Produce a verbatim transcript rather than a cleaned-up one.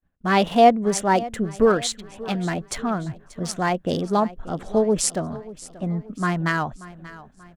My head was like to burst, and my tongue was like a lump of holy stone in my mouth.